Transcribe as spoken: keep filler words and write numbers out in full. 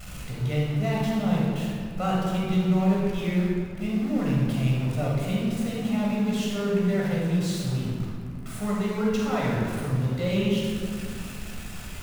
to get that night, but he did not appear, and morning came without anything having disturbed their heavy sleep, for they were tired from the day's